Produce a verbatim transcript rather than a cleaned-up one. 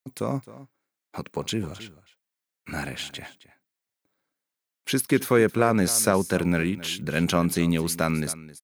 To odpoczywasz. Nareszcie. Wszystkie twoje plany z Southern Ridge, dręczący i nieustanny